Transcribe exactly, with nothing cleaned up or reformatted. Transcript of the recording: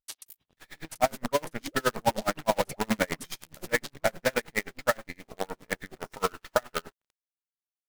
I invoked the spirit of one of my college roommates, a dedicated trekkie, or if you prefer, a tracker.